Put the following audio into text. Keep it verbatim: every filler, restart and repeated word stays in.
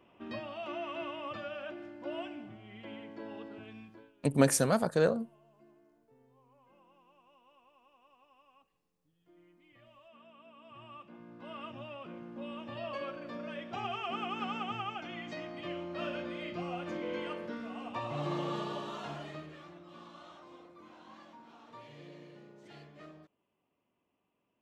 E como é que se chamava a cadela?